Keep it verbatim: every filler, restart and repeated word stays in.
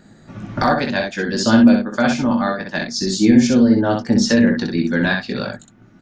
Architecture designed by professional architects is usually not considered to be vernacular.